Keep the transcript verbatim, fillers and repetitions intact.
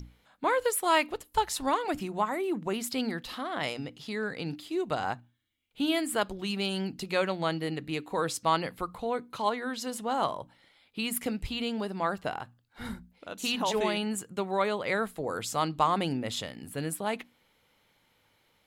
Martha's like, what the fuck's wrong with you? Why are you wasting your time here in Cuba? He ends up leaving to go to London to be a correspondent for Collier's as well. He's competing with Martha. That's he healthy. Joins the Royal Air Force on bombing missions and is like,